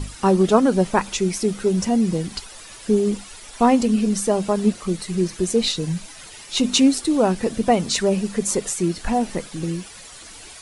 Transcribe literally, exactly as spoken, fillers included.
I would honour the factory superintendent, who, finding himself unequal to his position, should choose to work at the bench where he could succeed perfectly.